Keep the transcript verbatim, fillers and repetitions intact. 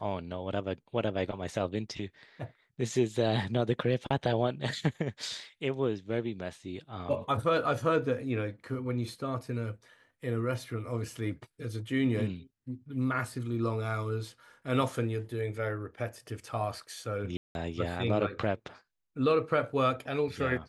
oh no, what have I what have I got myself into? This is uh, not the career path I want. It was very messy. Well, Um, I've heard I've heard that, you know, c- when you start in a in a restaurant, obviously as a junior, mm, massively long hours, and often you're doing very repetitive tasks. So yeah, I've yeah, a seen lot of like prep. a lot of prep work, and also Yeah.